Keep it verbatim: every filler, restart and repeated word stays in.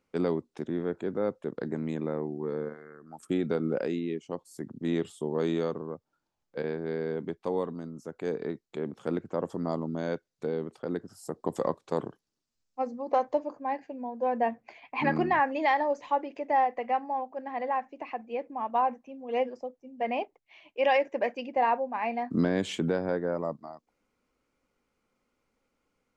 لو التريفة كده بتبقى جميلة ومفيدة لأي شخص كبير صغير. آه، بتطور من ذكائك، بتخليك تعرف المعلومات، آه، بتخليك تتثقفي أكتر. مظبوط، اتفق معاك في الموضوع ده. احنا كنا مم. عاملين انا واصحابي كده تجمع، وكنا هنلعب فيه تحديات مع بعض، تيم ولاد قصاد تيم بنات. ايه رأيك تبقى تيجي تلعبوا معانا؟ ماشي، ده هاجي ألعب معاك.